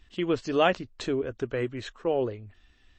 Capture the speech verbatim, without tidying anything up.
He was delighted too at the baby's crawling.